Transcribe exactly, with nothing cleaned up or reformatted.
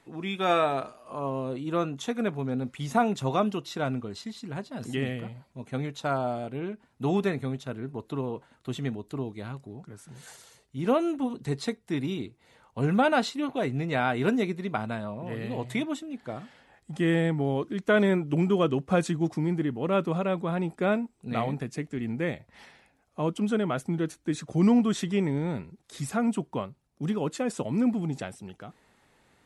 우리가 어, 이런 최근에 보면은 비상 저감 조치라는 걸 실시를 하지 않습니까? 예. 어, 경유차를 노후된 경유차를 못 들어 도심에 못 들어오게 하고 그렇습니다. 이런 대책들이 얼마나 실효가 있느냐 이런 얘기들이 많아요. 예. 이거 어떻게 보십니까? 이게 뭐 일단은 농도가 높아지고 국민들이 뭐라도 하라고 하니까 나온 네. 대책들인데 어, 좀 전에 말씀드렸듯이 고농도 시기는 기상 조건 우리가 어찌할 수 없는 부분이지 않습니까?